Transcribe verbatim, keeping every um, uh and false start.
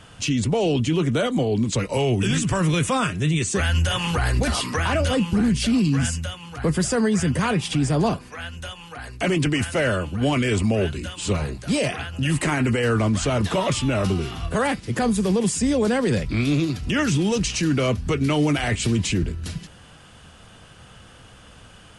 cheese mold, you look at that mold, and it's like, oh. This is perfectly fine. Then you get sick. Random, random, Which, random, I don't like blue random, cheese, random, random, but for some reason, cottage cheese I love. Random, I mean, to be fair, one is moldy, so yeah, you've kind of erred on the side of caution there, I believe. Correct. It comes with a little seal and everything. Mm-hmm. Yours looks chewed up, but no one actually chewed it.